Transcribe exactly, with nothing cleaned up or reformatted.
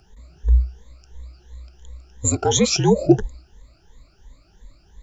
Закажи шлюху.